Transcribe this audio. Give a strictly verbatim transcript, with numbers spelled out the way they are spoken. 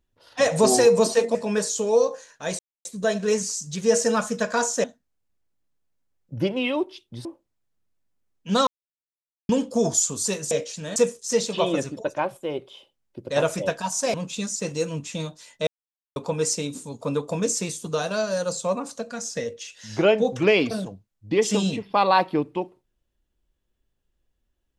É, você, O, você começou a estudar inglês, devia ser na fita cassete. vinil, Não, num curso, C- sete, né? Você, você chegou a tinha fazer fita curso? cassete. Fita Era fita cassete. cassete, não tinha C D, não tinha. É, eu comecei, quando eu comecei a estudar, era, era só na fita cassete. Grande Pô, cara, Gleison, deixa eu te sim, falar que eu tô